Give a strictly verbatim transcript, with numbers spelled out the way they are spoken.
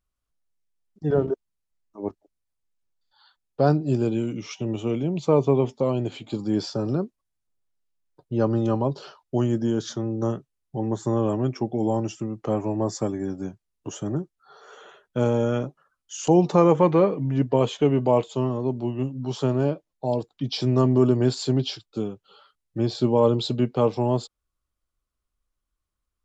İlerle. Bak. Ben ileri üçlümü söyleyeyim. Sağ tarafta aynı fikirdeyiz seninle. Lamine Yamal on yedi yaşında olmasına rağmen çok olağanüstü bir performans sergiledi bu sene. Ee, sol tarafa da bir başka bir Barcelona'da bugün bu sene art içinden böyle Messi mi çıktı? Messi varimsi bir performans